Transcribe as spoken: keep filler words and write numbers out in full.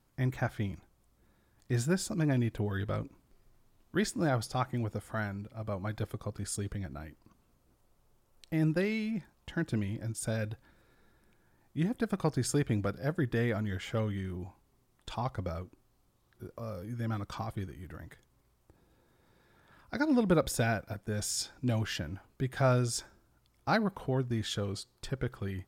and caffeine. Is this something I need to worry about? Recently, I was talking with a friend about my difficulty sleeping at night. And they turned to me and said, you have difficulty sleeping, but every day on your show you talk about uh, the amount of coffee that you drink. I got a little bit upset at this notion because I record these shows typically